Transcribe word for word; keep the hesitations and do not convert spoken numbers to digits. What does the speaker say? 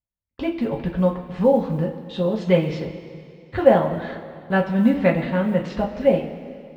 Klikt u op de knop Volgende, zoals deze. Geweldig! Laten we nu verder gaan met stap twee.